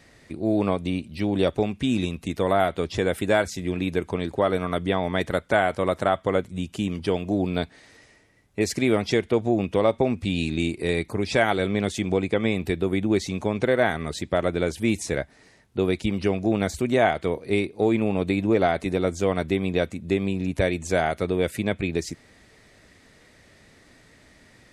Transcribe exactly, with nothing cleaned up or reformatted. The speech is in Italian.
Uno di Giulia Pompili intitolato "C'è da fidarsi di un leader con il quale non abbiamo mai trattato, la trappola di Kim Jong-un", e scrive a un certo punto: la Pompili, eh, cruciale almeno simbolicamente dove i due si incontreranno, si parla della Svizzera dove Kim Jong-un ha studiato, e o in uno dei due lati della zona demilitarizzata dove a fine aprile si